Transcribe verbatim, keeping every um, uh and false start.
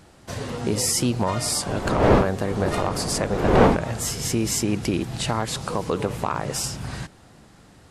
is C MOS, a complementary metal oxide semiconductor, and C C D, charge coupled device.